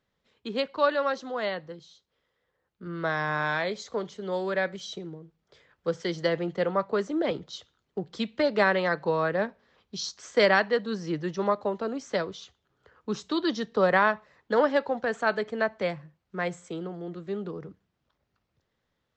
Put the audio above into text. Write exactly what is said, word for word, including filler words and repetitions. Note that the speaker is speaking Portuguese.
e recolham as moedas. Mas, continuou o Rabi Shimon, vocês devem ter uma coisa em mente. O que pegarem agora será deduzido de uma conta nos céus. O estudo de Torá não é recompensado aqui na terra, mas sim no mundo vindouro.